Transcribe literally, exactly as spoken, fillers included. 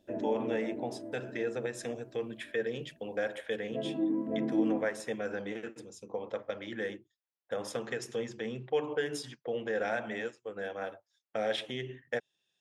retorno aí com certeza vai ser um retorno diferente, para um lugar diferente, e tu não vai ser mais a mesma, assim como a tua família aí. Então são questões bem importantes de ponderar mesmo, né, Mara? Eu acho que é